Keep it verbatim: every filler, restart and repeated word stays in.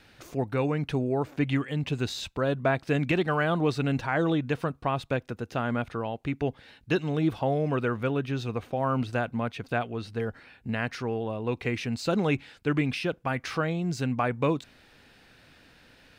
foregoing to war figure into the spread back then? Getting around was an entirely different prospect at the time, after all. People didn't leave home or their villages or the farms that much if that was their natural uh, location. Suddenly, they're being shipped by trains and by boats.